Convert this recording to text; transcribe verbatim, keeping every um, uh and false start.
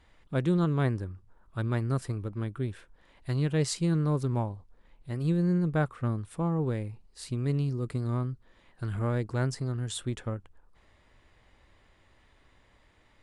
I do not mind them, I mind nothing but my grief, and yet I see and know them all, and even in the background, far away, see Minnie looking on, and her eye glancing on her sweetheart,